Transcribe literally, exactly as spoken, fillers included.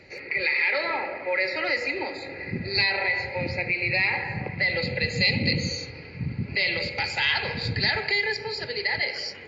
Claro, por eso lo decimos. La responsabilidad de los presentes, de los pasados. Claro que hay responsabilidades.